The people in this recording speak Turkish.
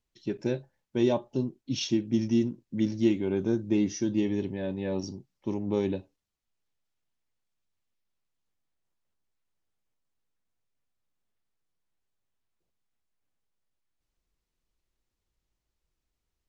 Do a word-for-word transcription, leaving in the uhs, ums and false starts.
şirkete ve yaptığın işi bildiğin bilgiye göre de değişiyor diyebilirim yani yazım. Durum böyle.